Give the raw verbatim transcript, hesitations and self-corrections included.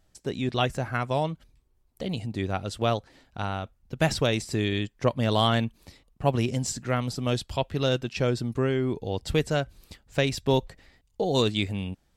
that you'd like to have on, then you can do that as well. Uh, the best way is to drop me a line. Probably Instagram is the most popular, The Chosen Brew, or Twitter, Facebook, or you can